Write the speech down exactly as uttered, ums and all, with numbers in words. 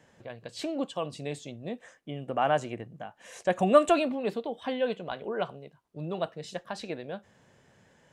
그러니까 친구처럼 지낼 수 있는 인연도 많아지게 된다. 자, 건강적인 부분에서도 활력이 좀 많이 올라갑니다. 운동 같은 거 시작하시게 되면